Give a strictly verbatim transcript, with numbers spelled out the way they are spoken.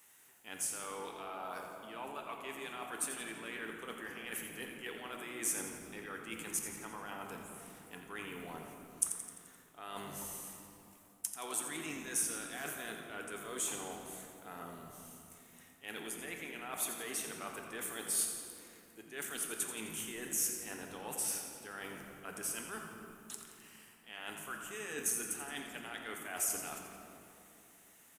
And so uh, y'all, I'll give you an opportunity later to put up your hand if you didn't get one of these, and maybe our deacons can come around and, and bring you one. Um, I was reading this uh, Advent uh, devotional, um, and it was making an observation about the difference, the difference between kids and adults during uh, December. And for kids, the time cannot go fast enough.